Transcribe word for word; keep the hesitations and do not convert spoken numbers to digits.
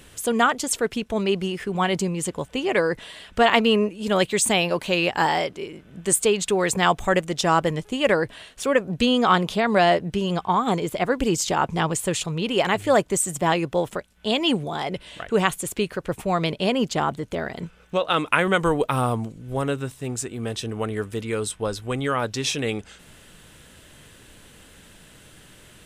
So not just for people maybe who want to do musical theater, but I mean, you know, like you're saying, okay, uh, the stage door is now part of the job in the theater. Sort of being on camera, being on is everybody's job now with social media. And I feel like this is valuable for anyone right. who has to speak or perform in any job that they're in. Well, um, I remember um, one of the things that you mentioned in one of your videos was when you're auditioning,